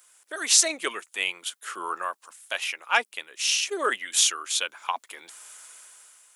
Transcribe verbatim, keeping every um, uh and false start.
Very singular things occur in our profession, I can assure you, sir, said Hopkins.